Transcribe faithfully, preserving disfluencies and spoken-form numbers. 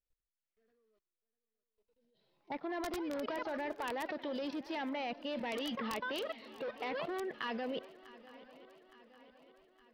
এখন আমাদের নৌকা চড়ার পালা, তো চলে এসেছি আমরা একেবারেই ঘাটে। তো এখন আগামী